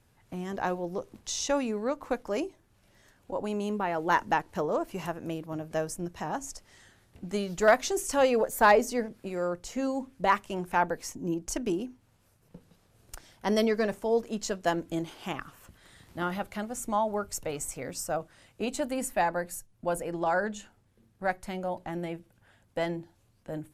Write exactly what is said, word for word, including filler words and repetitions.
And I will look, show you real quickly what we mean by a lap back pillow if you haven't made one of those in the past. The directions tell you what size your, your two backing fabrics need to be. And then you're going to fold each of them in half. Now I have kind of a small workspace here, so each of these fabrics was a large rectangle and they've been then